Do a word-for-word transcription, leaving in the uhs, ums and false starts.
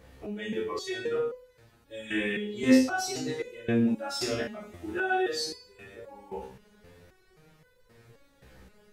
un veinte por ciento, eh, y es pacientes que tienen mutaciones particulares,